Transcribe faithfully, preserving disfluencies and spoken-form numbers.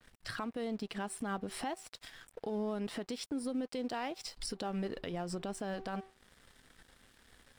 trampeln die Grasnarbe fest und verdichten somit den Deich, so damit, ja, sodass er dann